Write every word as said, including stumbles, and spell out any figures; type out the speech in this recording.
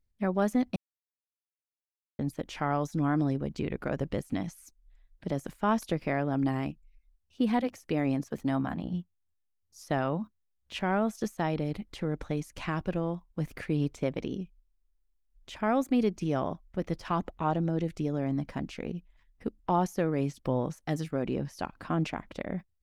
There wasn't anything that Charles normally would do to grow the business, but as a foster care alumni, he had experience with no money. So, Charles decided to replace capital with creativity. Charles made a deal with the top automotive dealer in the country, who also raised bulls as a rodeo stock contractor.